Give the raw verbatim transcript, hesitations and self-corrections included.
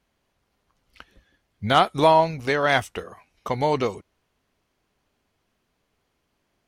Not long thereafter, Comodo